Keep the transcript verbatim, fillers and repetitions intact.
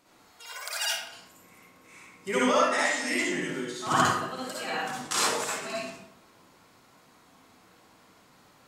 You know what? Actually, it is your new boots. Awesome. Well, let's look at them.